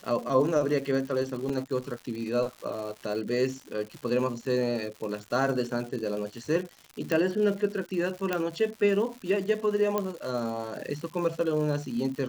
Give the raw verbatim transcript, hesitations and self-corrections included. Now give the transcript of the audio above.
A, aún habría que ver tal vez alguna que otra actividad, uh, tal vez uh, que podríamos hacer por las tardes antes del anochecer, y tal vez una que otra actividad por la noche, pero ya, ya podríamos uh, esto conversarlo en una siguiente